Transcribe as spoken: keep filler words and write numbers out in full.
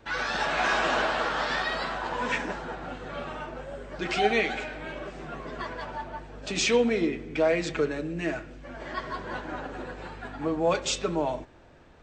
The clinic. To show me guys going in there. We watched them all.